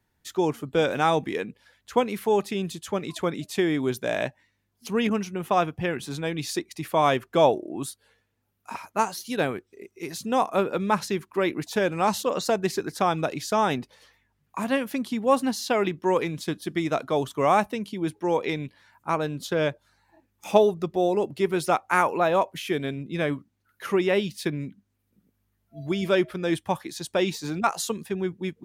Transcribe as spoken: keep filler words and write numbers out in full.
scored for Burton Albion. twenty fourteen to twenty twenty-two, he was there. three hundred five appearances and only sixty-five goals. That's, you know, it's not a, a massive, great return. And I sort of said this at the time that he signed. I don't think he was necessarily brought in to, to be that goal scorer. I think he was brought in, Alan, to hold the ball up, give us that outlay option and, you know, create and weave open those pockets of spaces. And that's something we've, we've,